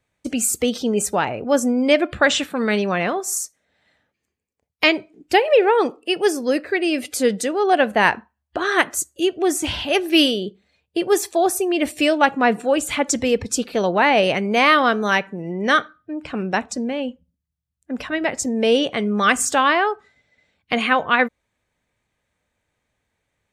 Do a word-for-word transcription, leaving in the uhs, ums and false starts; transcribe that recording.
to be speaking this way. It was never pressure from anyone else. And don't get me wrong, it was lucrative to do a lot of that, but it was heavy. It was forcing me to feel like my voice had to be a particular way. And now I'm like, nah, I'm coming back to me. I'm coming back to me and my style and how I